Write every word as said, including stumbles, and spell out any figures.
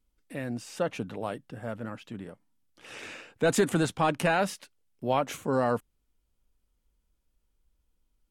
and such a delight to have in our studio. That's it for this podcast. Watch for our